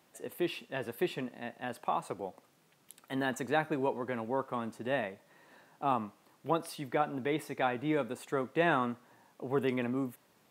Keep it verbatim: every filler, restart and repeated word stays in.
efficient, as efficient as possible. And that's exactly what we're going to work on today. Um, once you've gotten the basic idea of the stroke down, we're then going to move